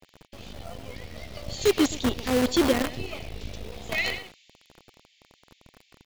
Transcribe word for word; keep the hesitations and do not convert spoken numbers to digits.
Суперский, а у тебя?